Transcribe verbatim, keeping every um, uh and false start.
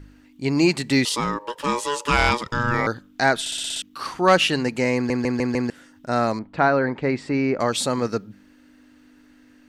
You need to do so because these guys are absolutely crushing the game. Um, Tyler and K C are some of the